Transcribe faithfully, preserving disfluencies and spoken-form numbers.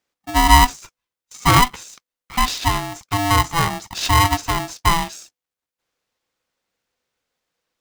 Lewis six. Christians and Muslims share the same space.